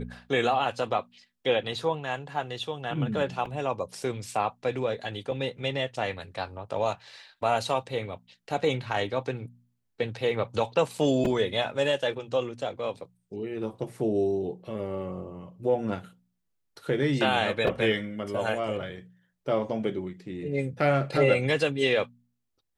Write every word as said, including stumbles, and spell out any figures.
หรือเราอาจจะแบบเกิดในช่วงนั้นทันในช่วงนั้นอืมมันก็เลยทำให้เราแบบซึมซับไปด้วยอันนี้ก็ไม่ไม่แน่ใจเหมือนกันเนาะแต่ว่าบาราชอบเพลงแบบถ้าเพลงไทยก็เป็นเป็นเพลงแบบด็อกเตอร์ฟูอย่างเงี้ยไม่แน่ใจคุณต้นรู้จักก็แบบอุ้ยดรฟูเอ่อวงอ่ะเคยได้ยิใช่นนะครับเป็นเป็นแต่เพลงมันร้ใช่องว่าอะไรแต่เราต้องไปดูอีกทีเพลงถ้าเพลถ้าแบบงก็จะมีแบบ